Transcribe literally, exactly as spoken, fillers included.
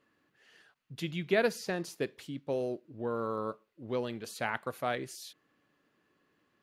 Did you get a sense that people were willing to sacrifice